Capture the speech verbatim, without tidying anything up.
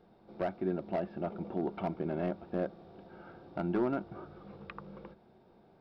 bracket into place and I can pull the pump in and out without undoing it.